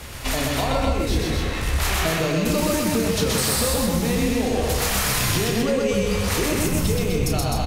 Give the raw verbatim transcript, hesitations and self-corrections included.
and automation, and the loaded picture of so many more. Get ready, it's game time.